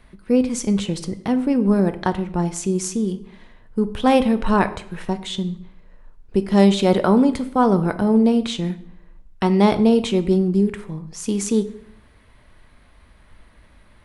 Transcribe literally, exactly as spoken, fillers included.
the greatest interest in every word uttered by Cici, who played her part to perfection, because she had only to follow her own nature, and that nature being beautiful, Cici